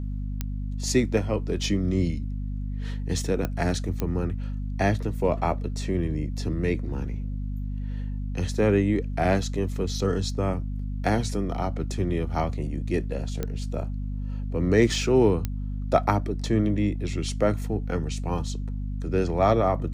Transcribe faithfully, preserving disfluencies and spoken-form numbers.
Seek the help that you need. Instead of asking for money, asking for an opportunity to make money. Instead of you asking for certain stuff, ask them the opportunity of how can you get that certain stuff. But make sure the opportunity is respectful and responsible. Because there's a lot of opportunities